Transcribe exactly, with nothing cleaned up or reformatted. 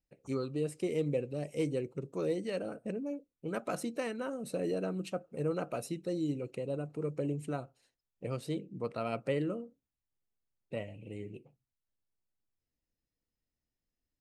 Y vos veías que en verdad ella, el cuerpo de ella era, era una, una pasita de nada, o sea, ella era mucha, era una pasita y lo que era era puro pelo inflado. Eso sí, botaba pelo terrible.